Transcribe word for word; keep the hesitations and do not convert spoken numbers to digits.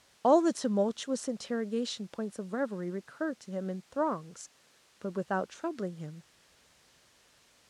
All the tumultuous interrogation points of reverie recurred to him in throngs, but without troubling him.